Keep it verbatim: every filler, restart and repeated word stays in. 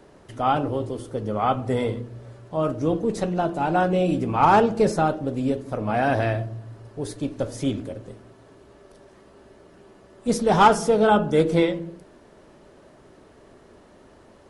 इश्काल हो तो उसका जवाब दें, और जो कुछ अल्लाह ताला ने इजमाल के साथ मदीयत फरमाया है उसकी तफसील कर दें। इस लिहाज से अगर आप देखें